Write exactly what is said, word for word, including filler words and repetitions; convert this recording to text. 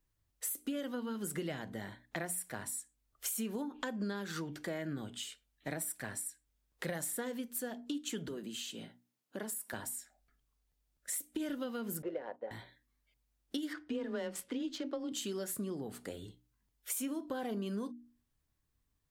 С первого взгляда. Рассказ. Всего одна жуткая ночь. Рассказ. Красавица и чудовище. Рассказ. С первого взгляда. Их первая встреча получилась неловкой. Всего пара минут